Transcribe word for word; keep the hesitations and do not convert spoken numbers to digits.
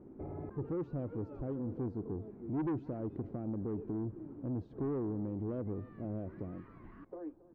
The first half was tight and physical. Neither side could find the breakthrough, and the score remained level at halftime. Three.